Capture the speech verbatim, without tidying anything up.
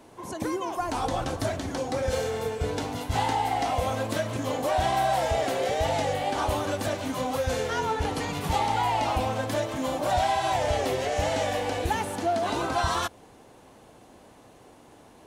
Come on. I want to take you away. Hey. I want to take you away. I want to take you away. I want to take you away. I want to take you away. Let's go.